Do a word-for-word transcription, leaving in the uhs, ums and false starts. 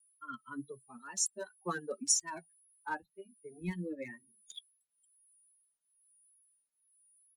a Antofagasta cuando Isaac Arce tenía nueve años.